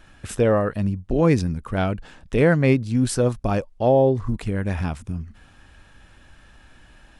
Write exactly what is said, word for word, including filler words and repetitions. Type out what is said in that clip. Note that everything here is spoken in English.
If there are any boys in the crowd, they are made use of by all who care to have them.